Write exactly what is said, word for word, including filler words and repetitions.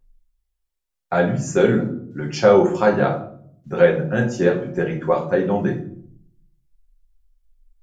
À lui seul, le Chao Phraya draine un tiers du territoire thaïlandais.